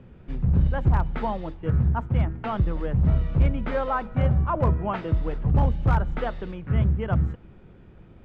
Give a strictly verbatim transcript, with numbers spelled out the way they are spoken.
Let's have fun with this, I stand thunderous. Any girl I get, I work wonders with. Most try to step to me, then get upset.